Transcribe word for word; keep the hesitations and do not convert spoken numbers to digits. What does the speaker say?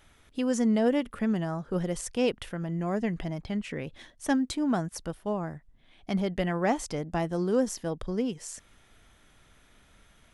He was a noted criminal who had escaped from a northern penitentiary some two months before and had been arrested by the Louisville police.